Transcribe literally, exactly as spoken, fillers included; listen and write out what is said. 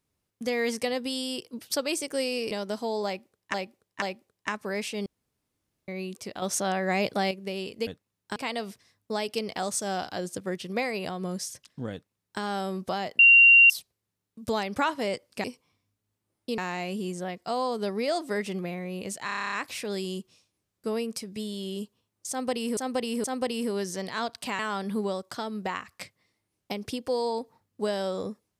there's gonna be, so basically, you know, the whole like like like apparition to Elsa, right? Like they they right. kind of liken Elsa as the Virgin Mary almost, right? Um, but blind prophet guy, you know, he's like, oh, the real Virgin Mary is actually going to be somebody who somebody who somebody who is an outcast who will come back, and people will